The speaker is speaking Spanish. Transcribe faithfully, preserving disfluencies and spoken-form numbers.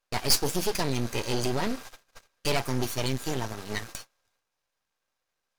Específicamente el diván era con diferencia la dominante.